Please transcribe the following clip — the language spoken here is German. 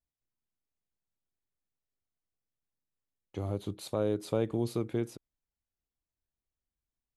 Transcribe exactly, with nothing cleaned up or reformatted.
Ja, halt so zwei, zwei große Pilze.